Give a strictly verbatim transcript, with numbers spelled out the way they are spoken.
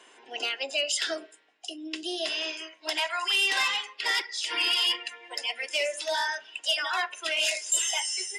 Whenever there's hope in the air, whenever we light the tree, whenever there's love in our prayers, that's